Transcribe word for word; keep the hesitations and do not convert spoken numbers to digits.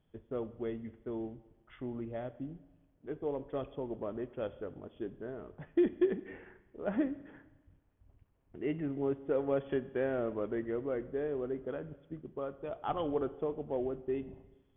it's a way you feel truly happy. That's all I'm trying to talk about. They try to shut my shit down. Like, they just want to shut my shit down, my nigga. I'm like, damn, well, they, can I just speak about that? I don't want to talk about what they